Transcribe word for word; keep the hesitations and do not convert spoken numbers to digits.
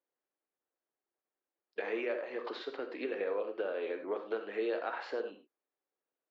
هي هي قصتها تقيلة، هي واخدة يعني واخدة إن هي أحسن